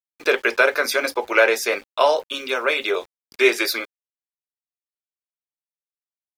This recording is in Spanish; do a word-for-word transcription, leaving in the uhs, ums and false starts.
interpretar canciones populares en All India Radio desde su